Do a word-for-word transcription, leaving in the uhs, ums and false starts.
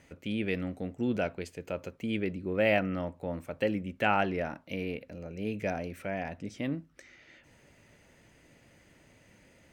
non concluda queste trattative di governo con Fratelli d'Italia e la Lega e i Freiheitlichen.